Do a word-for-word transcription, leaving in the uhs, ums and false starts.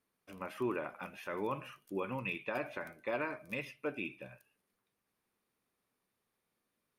Es mesura en segons o en unitats encara més petites.